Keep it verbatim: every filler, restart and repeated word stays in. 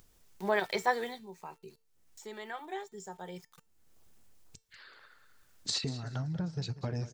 Bueno, esta que viene es muy fácil. Si me nombras, desaparezco. Si me nombras, desaparezco.